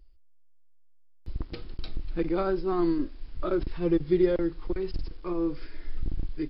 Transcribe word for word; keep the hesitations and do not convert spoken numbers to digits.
Hey guys, um, I've had a video request of the